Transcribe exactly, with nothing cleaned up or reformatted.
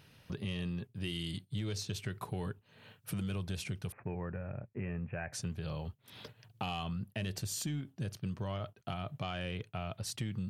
in the U S District Court for the Middle District of Florida in Jacksonville. Um, and it's a suit that's been brought uh, by uh, a student